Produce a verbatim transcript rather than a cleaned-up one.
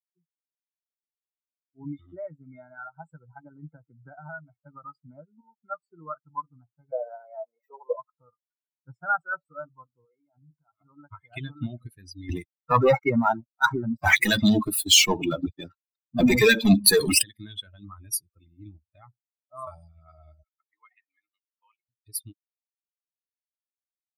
ومش مم. لازم يعني، على حسب الحاجة اللي انت هتبدأها محتاجة راس مال، وفي نفس الوقت برضه محتاجة يعني شغل أكتر. بس أنا هسألك سؤال برضه، إيه يعني أنت هقول لك احكي لك موقف يا زميلي. طب احكي يا معلم. أحلى مثال. احكي لك موقف في الشغل قبل كده. قبل كده كنت قلت لك ان انا شغال مع ناس ايطاليين وبتاع. اه في واحد منهم طالب اسمه